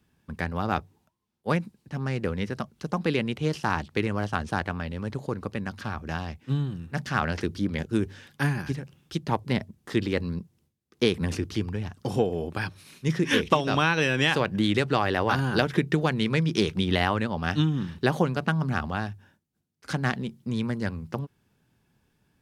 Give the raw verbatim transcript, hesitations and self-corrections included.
เหมือนกันว่าแบบโอ๊ยทำไมเดี๋ยวนี้จะต้องจะต้องไปเรียนนิเทศศาสตร์ไปเรียนวารสารศาสตร์ทำไมเนี่ยเมื่อทุกคนก็เป็นนักข่าวได้นักข่าวหนังสือพิมพ์เนี่ยคือพี่พี่ท็อปเนี่ยคือเรียนเอกหนังสือพิมพ์ด้วยอ่ะโอ้โหแบบนี่คือเอกตรงมากเลยนะเนี่ยสวัสดีเรียบร้อยแล้วอ่ะแล้วคือทุกวันนี้ไม่มีเอกนี้แล้วเนี่ยออกมาแล้วคนก็ตั้งคำถามว่าคณะนี้มันยังต้อง